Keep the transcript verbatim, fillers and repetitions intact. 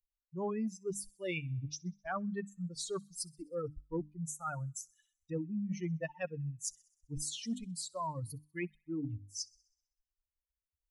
Noiseless flame which rebounded from the surface of the earth broke in silence, deluging the heavens with shooting stars of great brilliance.